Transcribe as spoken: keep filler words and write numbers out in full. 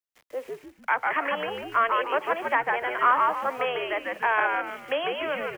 This is upcoming on April twenty-second, and also for May. That's um, May and June.